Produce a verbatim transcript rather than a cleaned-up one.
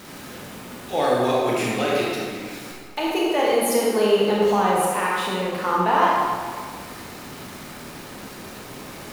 Or what would you like it to be? I think that instantly implies action and combat.